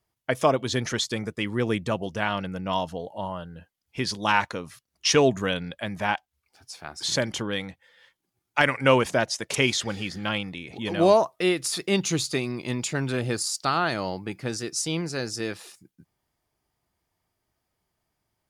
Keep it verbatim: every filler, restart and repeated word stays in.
I thought it was interesting that they really double down in the novel on his lack of children and that that's fascinating. Centering. I don't know if that's the case when he's ninety, you know? Well, it's interesting in terms of his style because it seems as if